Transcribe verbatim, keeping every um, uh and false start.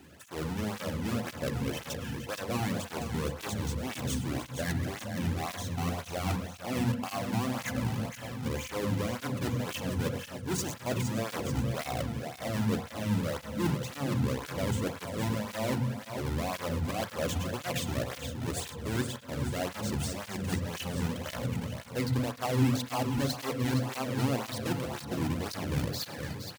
for more and more admissions that aligns with your business needs through bandwidth and lots of jobs and our monitoring. We'll show you all the information that this is what is known as a job, and the kind of good time work also performing well will allow them to progress to the next levels with spirits and guidance of senior technicians and management. Thanks to my colleagues, Todd Kester and Todd Lawrence, thank you for listening to this.